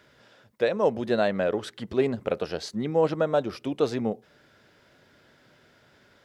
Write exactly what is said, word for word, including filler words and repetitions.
Témou bude najmä ruský plyn, pretože s ním môžeme mať už túto zimu